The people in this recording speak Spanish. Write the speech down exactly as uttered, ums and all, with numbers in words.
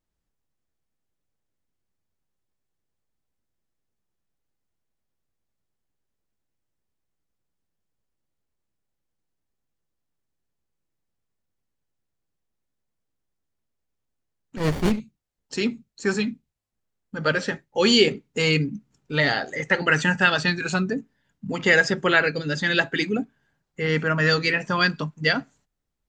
Eh, sí, sí, sí o sí, me parece. Oye, eh, la- esta comparación está demasiado interesante. Muchas gracias por la recomendación en las películas, eh, pero me tengo que ir en este momento, ¿ya?